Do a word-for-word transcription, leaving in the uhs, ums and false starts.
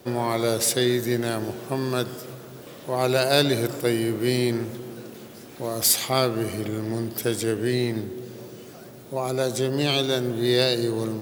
وعلى سيدنا محمد وعلى آله الطيبين وأصحابه المنتجبين وعلى جميع الأنبياء والمرسلين